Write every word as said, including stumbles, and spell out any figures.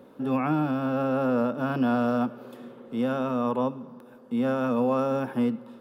دعاءنا يا رب يا واحد